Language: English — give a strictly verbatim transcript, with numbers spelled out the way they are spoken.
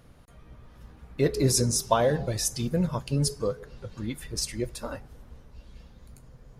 It is inspired by Stephen Hawking's book "A Brief History of Time".